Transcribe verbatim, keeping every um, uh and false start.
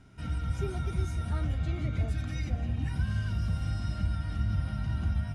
See, look at this um gingerbread.